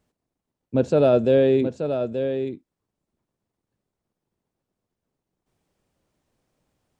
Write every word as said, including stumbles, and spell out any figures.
Marcella, they, Marcella, they.